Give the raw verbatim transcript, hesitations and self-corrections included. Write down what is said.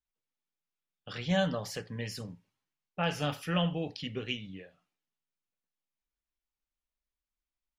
Rien dans cette maison, pas un flambeau qui brille.